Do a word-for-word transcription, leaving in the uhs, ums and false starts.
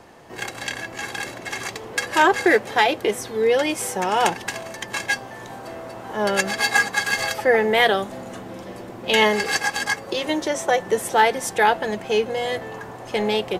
Copper pipe is really soft um, for a metal, and even just like the slightest drop on the pavement can make a